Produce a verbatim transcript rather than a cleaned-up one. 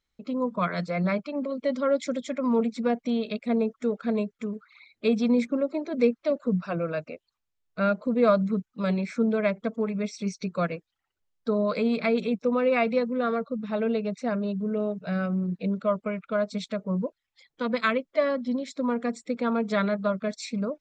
Lighting ও করা যায়। Lighting বলতে ধরো ছোট ছোট মরিচ বাতি, এখানে একটু ওখানে একটু, এই জিনিসগুলো কিন্তু দেখতেও খুব ভালো লাগে। আহ খুবই অদ্ভুত, মানে সুন্দর একটা পরিবেশ সৃষ্টি করে। তো এই এই এই তোমার এই আইডিয়া গুলো আমার খুব ভালো লেগেছে, আমি এগুলো ইনকর্পোরেট করার চেষ্টা করব। তবে আরেকটা জিনিস তোমার কাছ থেকে আমার জানার দরকার ছিল।